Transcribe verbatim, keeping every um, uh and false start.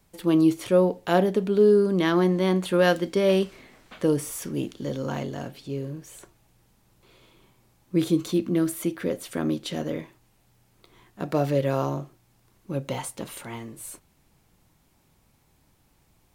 When you throw out of the blue now and then throughout the day, those sweet little I love yous. We can keep no secrets from each other. Above it all, we're best of friends.